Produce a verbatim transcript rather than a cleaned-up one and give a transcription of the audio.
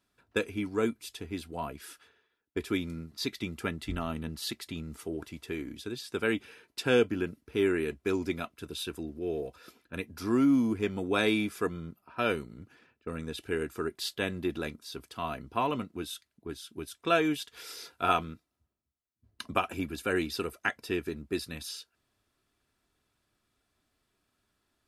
that he wrote to his wife between sixteen twenty-nine and sixteen forty-two. So this is the very turbulent period building up to the Civil War, and it drew him away from home during this period for extended lengths of time. Parliament was was was closed, um, but he was very sort of active in business.